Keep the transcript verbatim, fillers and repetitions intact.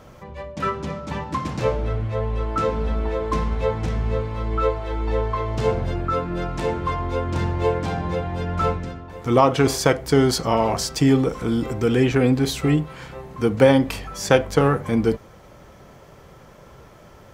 The largest sectors are still the leisure industry, the bank sector and the